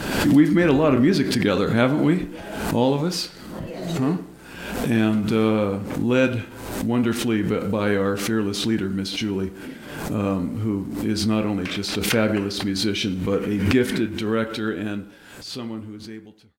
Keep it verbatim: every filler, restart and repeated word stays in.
We've made a lot of music together, haven't we? All of us? Huh? And uh, led wonderfully by our fearless leader, Miss Julie, um, who is not only just a fabulous musician, but a gifted director and someone who is able to...